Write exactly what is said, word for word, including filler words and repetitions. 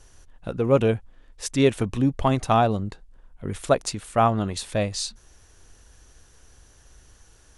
at the rudder, steered for Blue Point Island, a reflective frown on his face.